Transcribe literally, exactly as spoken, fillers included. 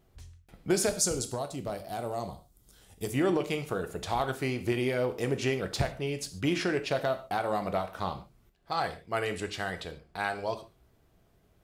This episode is brought to you by Adorama. If you're looking for photography, video, imaging, or tech needs, be sure to check out Adorama dot com. Hi, my name is Rich Harrington, and welcome.